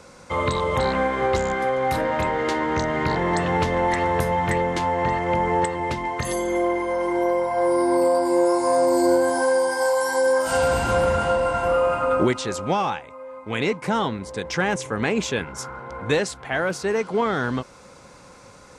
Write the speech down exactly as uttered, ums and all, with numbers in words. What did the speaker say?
Which is why, when it comes to transformations, this parasitic worm